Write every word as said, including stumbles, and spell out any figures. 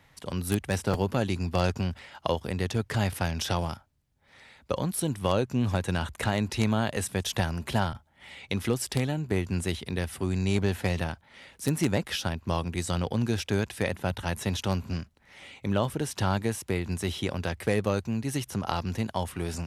Und Südwesteuropa liegen Wolken, auch in der Türkei fallen Schauer. Bei uns sind Wolken heute Nacht kein Thema, es wird sternklar. In Flusstälern bilden sich in der Früh Nebelfelder. Sind sie weg, scheint morgen die Sonne ungestört für etwa dreizehn Stunden. Im Laufe des Tages bilden sich hier und da Quellwolken, die sich zum Abend hin auflösen.